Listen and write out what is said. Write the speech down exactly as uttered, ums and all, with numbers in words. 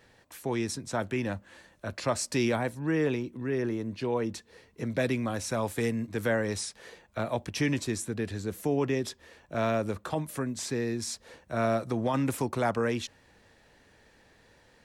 Four years since I've been a, a trustee, I've really, really enjoyed embedding myself in the various uh, opportunities that it has afforded, uh, the conferences, uh, the wonderful collaboration.